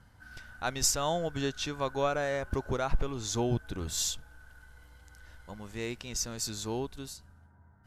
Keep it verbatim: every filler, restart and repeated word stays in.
A missão, o objetivo agora é procurar pelos outros. Vamos ver aí quem são esses outros.